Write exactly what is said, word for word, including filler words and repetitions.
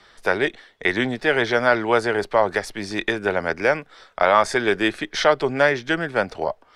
installée et l'unité régionale Loisirs et Sports Gaspésie-Île-de-la-Madeleine a lancé le défi Château de neige deux mille vingt-trois.